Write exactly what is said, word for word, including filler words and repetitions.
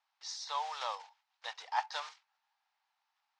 is so low that the atom